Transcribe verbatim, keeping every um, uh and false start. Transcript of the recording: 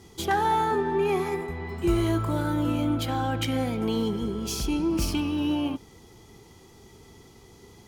少年，月光映照着你心性。